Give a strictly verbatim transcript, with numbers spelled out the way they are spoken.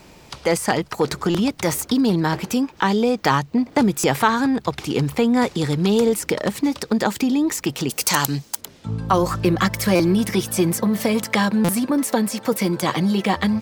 Deshalb protokolliert das E-Mail-Marketing alle Daten, damit Sie erfahren, ob die Empfänger ihre Mails geöffnet und auf die Links geklickt haben. Auch im aktuellen Niedrigzinsumfeld gaben siebenundzwanzig Prozent der Anleger an,